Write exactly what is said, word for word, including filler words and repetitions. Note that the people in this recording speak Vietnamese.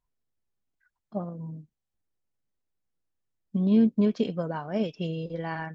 Ờ, như như chị vừa bảo ấy thì là